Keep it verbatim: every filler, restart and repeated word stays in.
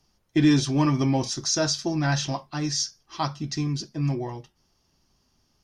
It is one of the most successful national ice hockey teams in the world.